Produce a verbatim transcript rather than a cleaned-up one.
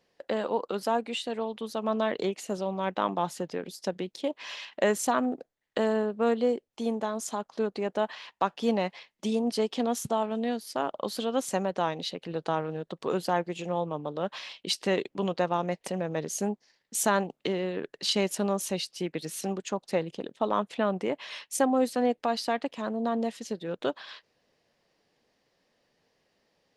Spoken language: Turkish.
Eee, o özel güçleri olduğu zamanlar ilk sezonlardan bahsediyoruz tabii ki. Eee, Sam, eee, böyle Dean'den saklıyordu ya da bak yine Dean Jake'e nasıl davranıyorsa o sırada Sam'e de aynı şekilde davranıyordu. Bu özel gücün olmamalı. İşte bunu devam ettirmemelisin. Sen eee, şeytanın seçtiği birisin. Bu çok tehlikeli falan filan diye. Sam o yüzden ilk başlarda kendinden nefret ediyordu.